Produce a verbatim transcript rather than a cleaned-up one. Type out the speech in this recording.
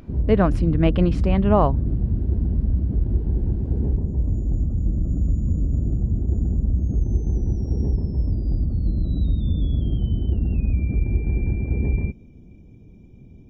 They don't seem to make any stand at all.